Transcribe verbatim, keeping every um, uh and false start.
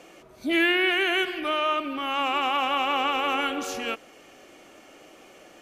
In the mansion